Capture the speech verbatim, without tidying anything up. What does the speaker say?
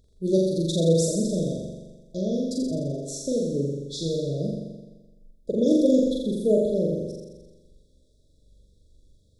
We looked at each other some time, eye to eye, steadily, she and I, but my breath before comment.